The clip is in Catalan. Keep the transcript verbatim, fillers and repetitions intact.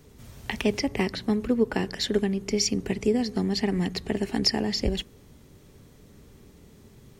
Aquests atacs van provocar que s'organitzessin partides d'homes armats per defensar les seves